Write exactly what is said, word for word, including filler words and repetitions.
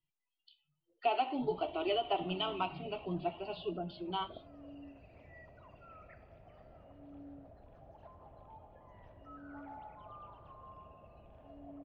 Cada convocatòria determina el màxim de contractes a subvencionar.